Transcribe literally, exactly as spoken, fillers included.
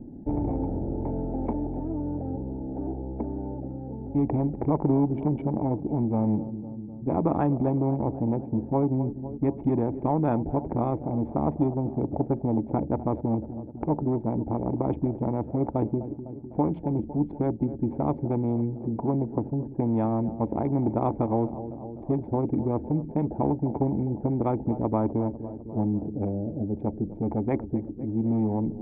Ihr kennt Glockedu bestimmt schon aus unseren Werbeeinblendungen aus den letzten Folgen. Jetzt hier der Founder im Podcast, eine SaaS-Lösung für professionelle Zeiterfassung. Glockedu ist ein Paradebeispiel für ein erfolgreiches, vollständig bootstrap B zwei B SaaS-Unternehmen, gegründet vor fünfzehn Jahren, aus eigenem Bedarf heraus. Zählt heute über fünfzehntausend Kunden, fünfunddreißig Mitarbeiter und äh, erwirtschaftet ca. sechs bis sieben Millionen